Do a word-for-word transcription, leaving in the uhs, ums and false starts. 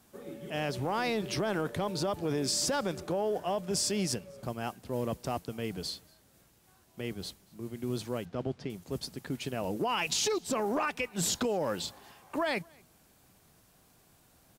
as Ryan Drenner comes up with his seventh goal of the season. Come out and throw it up top to Mavis. Mavis moving to his right, double team, flips it to Cuccinello. Wide, shoots a rocket and scores. Greg.